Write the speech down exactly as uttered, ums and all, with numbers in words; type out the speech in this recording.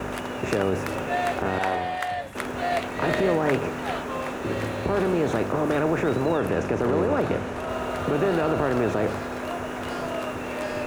shows. Uh, I feel like part of me is like, oh man, I wish there was more of this because I really like it. But then the other part of me is like,